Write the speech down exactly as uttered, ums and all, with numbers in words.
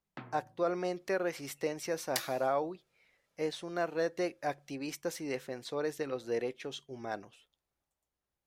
Actualmente Resistencia Saharaui es una red de activistas y defensores de los derechos humanos.